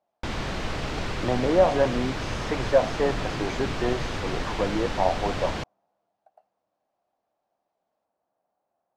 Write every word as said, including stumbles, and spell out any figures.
Mes meilleurs amis s'exerçaient à se jeter sur le foyer en rôdant.